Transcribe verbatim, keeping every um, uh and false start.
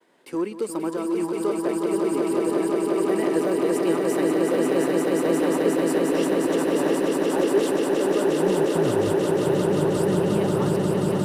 theory तो समझ आ गई होगी तो प्रैक्टिकल भी देख लिया मैंने ऐसा टेस्ट यहाँ पे साइंस